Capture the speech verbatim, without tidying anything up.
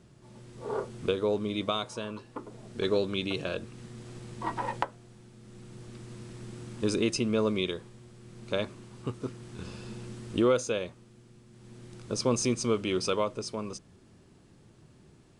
Big old meaty box end, big old meaty head. Here's eighteen millimeter, okay? U S A. This one's seen some abuse. I bought this one this